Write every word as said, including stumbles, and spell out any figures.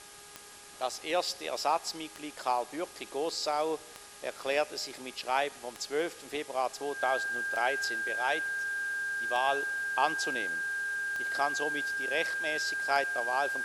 Das erste Ersatzmitglied Karl Bürki-Gossau erklärte sich mit Schreiben vom zwölften Februar zweitausenddreizehn bereit, die Wahl anzunehmen. Ich kann somit die Rechtmäßigkeit der Wahl von